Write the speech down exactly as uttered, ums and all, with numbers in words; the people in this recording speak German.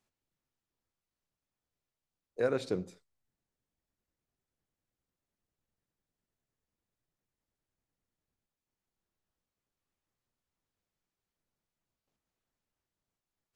Ja, das stimmt.